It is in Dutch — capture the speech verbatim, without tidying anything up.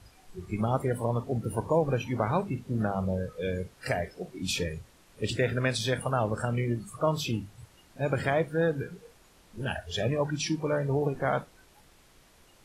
de klimaatweer verandert om te voorkomen dat je überhaupt die toename uh, krijgt op de I C. Dat je tegen de mensen zegt van nou, we gaan nu op vakantie, hè, begrijpen we, nou, we zijn nu ook iets soepeler in de horeca.